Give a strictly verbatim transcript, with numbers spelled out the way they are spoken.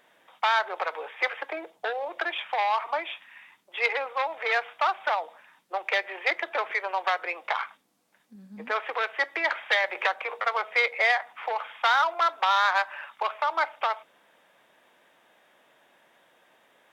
pago para você, você tem outras formas de resolver a situação. Não quer dizer que o teu filho não vai brincar. Uhum. Então, se você percebe que aquilo para você é forçar uma barra, forçar uma situação